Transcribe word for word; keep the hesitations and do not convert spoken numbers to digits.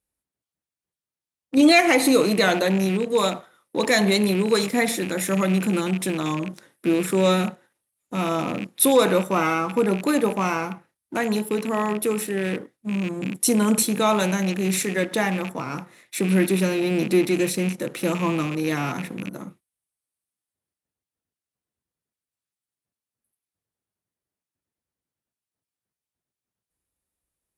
应该还是有一点儿的。你如果我感觉你如果一开始的时候，你可能只能比如说，呃，坐着滑或者跪着滑，那你回头儿就是嗯技能提高了，那你可以试着站着滑，是不是就相当于你对这个身体的平衡能力啊什么的？